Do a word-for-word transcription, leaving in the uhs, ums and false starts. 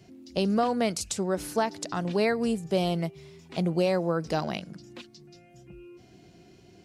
a moment to reflect on where we've been and where we're going.